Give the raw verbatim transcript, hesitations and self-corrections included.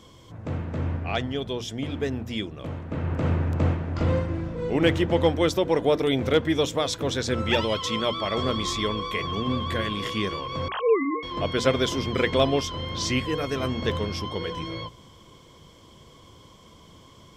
Año dos mil veintiuno. Un equipo compuesto por cuatro intrépidos vascos es enviado a China para una misión que nunca eligieron. A pesar de sus reclamos, siguen adelante con su cometido.